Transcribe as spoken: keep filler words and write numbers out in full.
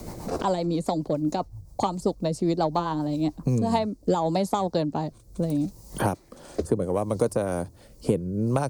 อะไรมีส่งผลกับความสุขในชีวิตเราบ้างอะไรเงี้ยเพื่อให้เราไม่เศร้าเกินไปอะไรเงี้ยครับคือเหมือนกับว่ามันก็จะเห็นมาก